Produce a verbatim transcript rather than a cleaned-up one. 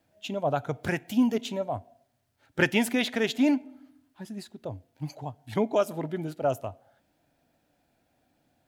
cineva, dacă pretinde cineva, pretinzi că ești creștin? Hai să discutăm. Nu cu, nu cu să vorbim despre asta.